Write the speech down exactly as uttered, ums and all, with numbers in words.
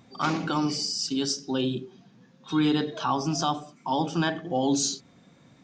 unconsciously created thousands of alternate worlds.